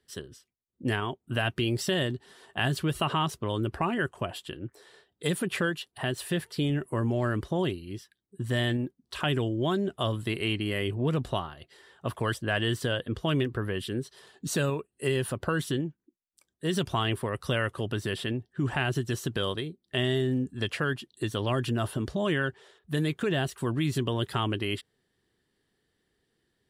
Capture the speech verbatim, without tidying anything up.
Now, that being said, as with the hospital in the prior question, if a church has fifteen or more employees, then Title one of the A D A would apply. Of course, that is uh, employment provisions. So if a person is applying for a clerical position who has a disability and the church is a large enough employer, then they could ask for reasonable accommodation.